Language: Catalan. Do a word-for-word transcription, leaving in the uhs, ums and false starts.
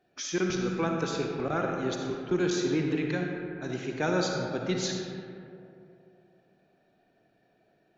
Construccions de planta circular i estructura cilíndrica edificades en petits